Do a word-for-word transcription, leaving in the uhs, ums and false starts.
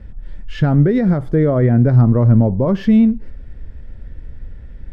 شنبه هفته آینده همراه ما باشین.